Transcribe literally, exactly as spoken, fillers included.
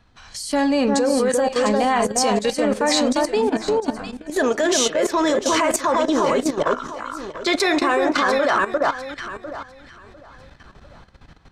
宣令，你这五日在谈恋爱，简直就是发神经病了！你怎么跟史维聪那个不开窍的一模一样？这正常人谈不了。